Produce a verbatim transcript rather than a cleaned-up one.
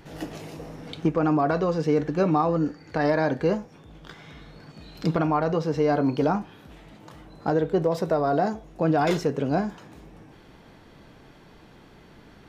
இப்போ நம்ம அடை தோசை செய்கிறதுக்கு மாவு தயாராக இருக்குது. இப்போ நம்ம அடை தோசை செய்ய ஆரம்பிக்கலாம். அதற்கு தோசை தவாவில் கொஞ்சம் ஆயில் சேர்த்துருங்க.